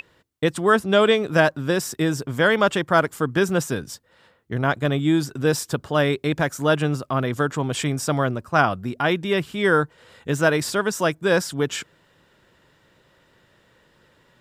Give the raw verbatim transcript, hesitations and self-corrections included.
It's worth noting that this is very much a product for businesses. You're not going to use this to play Apex Legends on a virtual machine somewhere in the cloud. The idea here is that a service like this, which